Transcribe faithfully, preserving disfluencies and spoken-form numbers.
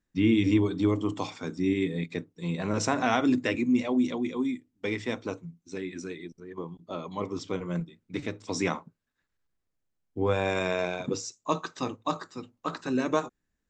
دي دي دي برضه تحفه. دي كانت يعني انا مثلا الالعاب اللي بتعجبني قوي قوي قوي باجي فيها بلاتنم، زي زي زي مارفل سبايدر مان. دي دي كانت فظيعه. و بس اكتر اكتر اكتر لعبه